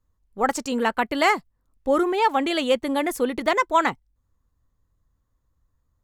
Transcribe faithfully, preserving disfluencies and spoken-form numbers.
உடைச்சிட்டீங்களா கட்டில? பொறுமையா வண்டில ஏத்துங்கன்னு சொல்லிட்டுதானே போனேன்.